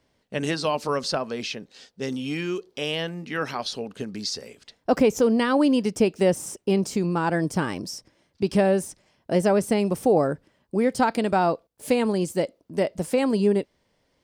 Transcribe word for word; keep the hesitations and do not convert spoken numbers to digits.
and his offer of salvation, then you and your household can be saved. Okay, so now we need to take this into modern times because, as I was saying before, we're talking about families that, that the family unit